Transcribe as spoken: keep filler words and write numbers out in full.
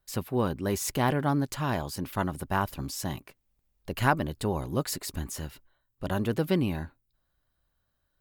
of wood lay scattered on the tiles in front of the bathroom sink. The cabinet door looks expensive, but under the veneer...